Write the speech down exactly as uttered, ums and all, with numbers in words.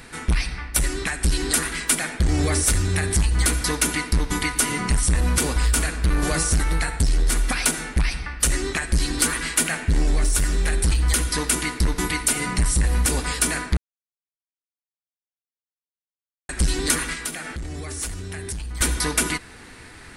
Vai, sentadinha da tua sentadinha, tubi tubi de sentou da tua sentadinha. Vai, vai, sentadinha da tua sentadinha, tubi tubi de sentou da tua sentadinha, da tua sentadinha, tubi